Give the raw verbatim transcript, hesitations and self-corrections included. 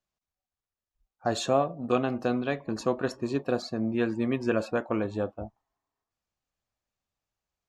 Això dóna a entendre que el seu prestigi transcendia els límits de la seva col·legiata.